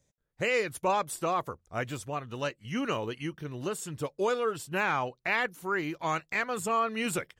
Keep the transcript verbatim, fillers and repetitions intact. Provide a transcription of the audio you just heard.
Hey, it's Bob Stauffer. I just wanted to let you know that you can listen to Oilers Now ad-free on Amazon Music.